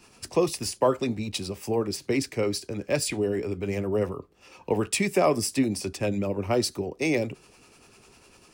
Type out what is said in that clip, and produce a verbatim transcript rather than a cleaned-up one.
It's close to the sparkling beaches of Florida's Space Coast and the estuary of the Banana River. Over two thousand students attend Melbourne High School, and